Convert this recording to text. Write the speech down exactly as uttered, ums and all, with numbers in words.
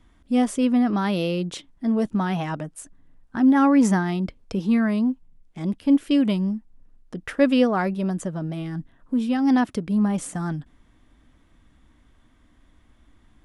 Yes, even at my age and with my habits, I'm now resigned to hearing and confuting the trivial arguments of a man who's young enough to be my son.